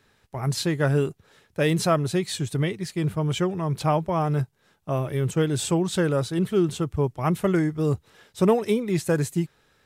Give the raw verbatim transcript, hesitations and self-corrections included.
brandsikkerhed. Der indsamles ikke systematiske informationer om tagbrande og eventuelle solcellers indflydelse på brandforløbet, så nogen egentlig statistik